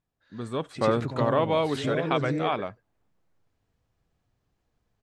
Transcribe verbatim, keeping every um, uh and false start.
بالظبط، في شركه كهرباء فالكهرباء والشريحة صيانه بقت دي. أعلى.